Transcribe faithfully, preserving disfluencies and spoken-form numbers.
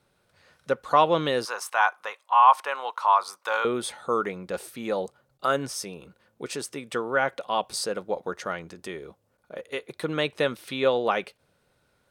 The problem is, is that they often will cause those hurting to feel unseen, which is the direct opposite of what we're trying to do. It, it can make them feel like